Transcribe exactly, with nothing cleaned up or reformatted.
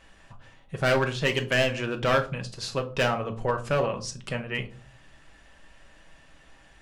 "If I were to take advantage of the darkness to slip down to the poor fellows," said Kennedy.